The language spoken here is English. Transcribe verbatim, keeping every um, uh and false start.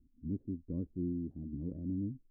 Missus Darcy had no enemy.